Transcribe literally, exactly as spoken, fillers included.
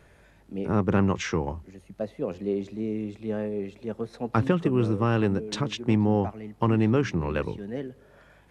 Uh, but I'm not sure. I felt it was the violin that touched me more on an emotional level.